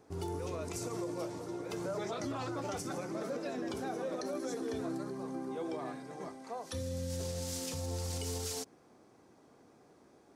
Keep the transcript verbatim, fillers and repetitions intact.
yawa yawa